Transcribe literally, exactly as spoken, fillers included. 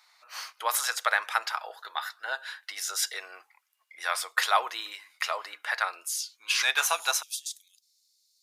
Du hast es jetzt bei deinem Panther auch gemacht, ne? Dieses in, ja, so cloudy, cloudy Patterns. Ne, das habe das hab ich nicht gemacht.